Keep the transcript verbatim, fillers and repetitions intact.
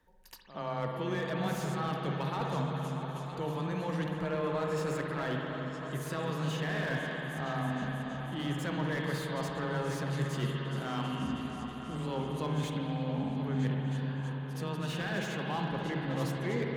Коли емоцій надто багато, то вони можуть переливатися за край. І це означає, і це може якось у вас проявлятися в житті, у зовнішньому вимірі. Це означає, що вам потрібно рости